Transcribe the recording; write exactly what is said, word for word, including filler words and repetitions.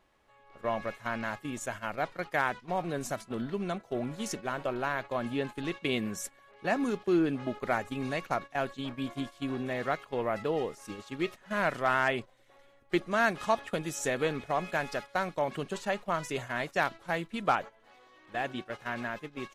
รองประธานาธิบดีสหรัฐประกาศมอบเงินสนับสนุนลุ่มน้ำโขงยี่สิบล้านดอลลาร์ก่อนเยือนฟิลิปปินส์และมือปืนบุกกราดยิงไนท์คลับ แอล จี บี ที คิว ในรัฐโคโลราโดเสียชีวิตห้ารายปิดม่าน ซี โอ พี ยี่สิบเจ็ด พร้อมการจัดตั้งกองทุนชดใช้ความเสียหายจากภัยพิบัติและอดีตประธานาธิบดี